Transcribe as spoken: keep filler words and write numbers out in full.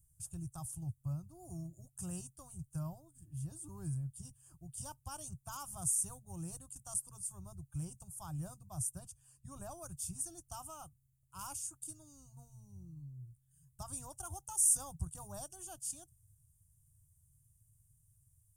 acho que ele tá flopando. O, o Clayton, então, Jesus, o que, o que aparentava ser o goleiro e o que tá se transformando o Clayton, falhando bastante. E o Léo Ortiz, ele tava, acho que num, num tava em outra rotação, porque o Éder já tinha